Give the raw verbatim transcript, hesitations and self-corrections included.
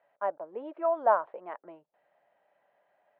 I believe you're laughing at me."